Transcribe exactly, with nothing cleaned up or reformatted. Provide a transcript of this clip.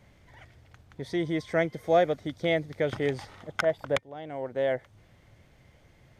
You see he's trying to fly, but he can't because he's attached to that line over there.